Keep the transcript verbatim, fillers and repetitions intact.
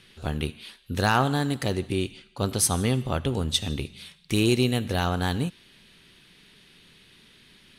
పండి ద్రావణాన్ని కదిపి కొంత సమయం పాటు ఉంచండి. తేరిన ద్రావణాన్ని